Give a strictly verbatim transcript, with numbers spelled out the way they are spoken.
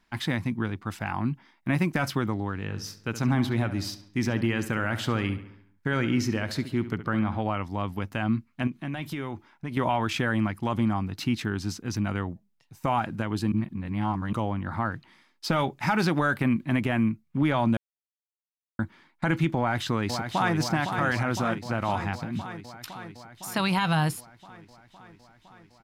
actually, I think, really profound. And I think that's where the Lord is, that sometimes we have these these ideas that are actually fairly easy to execute, but bring a whole lot of love with them. And and thank you. I think you all were sharing, like, loving on the teachers is, is another thought that was in, in the Nyam, or goal in your heart. So how does it work? And and again, we all know, how do people actually well, supply actually, the snack well, cart? How does that, does that all happen? So we have a